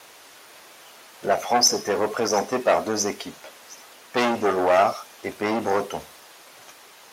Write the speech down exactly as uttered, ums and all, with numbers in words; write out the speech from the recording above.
La France était représentée par deux équipes, Pays de Loire et Pays breton.